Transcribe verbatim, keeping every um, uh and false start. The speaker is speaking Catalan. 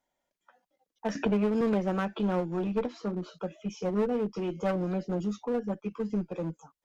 Escriviu només a màquina o bolígraf sobre superfície dura i utilitzeu només majúscules de tipus d'impremta.